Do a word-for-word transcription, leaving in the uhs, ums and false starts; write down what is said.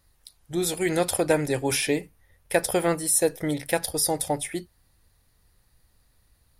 douze rue Notre-Dame des Rochers, quatre-vingt-dix-sept mille quatre cent trente-huit